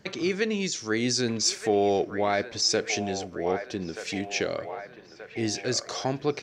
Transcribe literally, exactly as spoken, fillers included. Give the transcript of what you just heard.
Like, even his reasons for why perception is warped in the future is as complicated